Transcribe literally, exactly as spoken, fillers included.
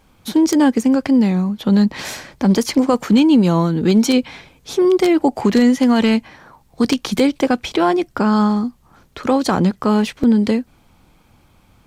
순진하게 생각했네요. 저는 남자친구가 군인이면 왠지 힘들고 고된 생활에 어디 기댈 데가 필요하니까 돌아오지 않을까 싶었는데